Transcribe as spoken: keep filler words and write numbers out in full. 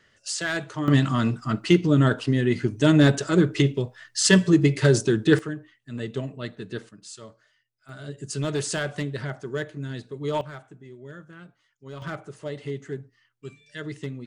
sad comment on, on people in our community who've done that to other people simply because they're different and they don't like the difference. So uh, it's another sad thing to have to recognize, but we all have to be aware of that. We all have to fight hatred with everything we